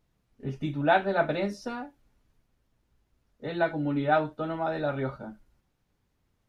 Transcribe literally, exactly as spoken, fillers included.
El titular de la prensa es la Comunidad Autónoma de La Rioja.